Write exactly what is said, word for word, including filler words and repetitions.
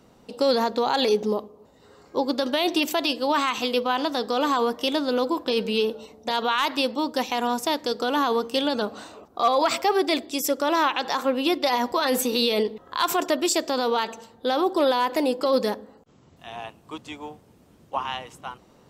kooda hadduu alla idmo ugu dambeyntii fadhiga waxaa xildhibaanada golaha wakiilada lagu qaybiyay daabacadii buugga xeer hoosaadka golaha wakiilada oo wax ka bedelkiisa golaha cod aqlabiyada ah ku ansixiyeen afarta bisha toddobaad laba kun labaatan iyo kow guddigu waxa haystaan